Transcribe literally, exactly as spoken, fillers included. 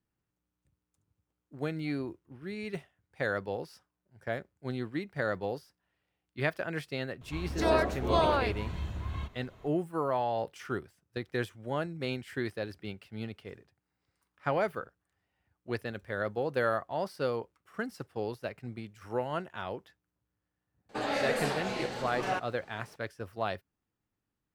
when you read parables, okay, when you read parables, you have to understand that Jesus George is communicating Floyd. an overall truth. Like there's one main truth that is being communicated. However, within a parable, there are also principles that can be drawn out that can then be applied to other aspects of life.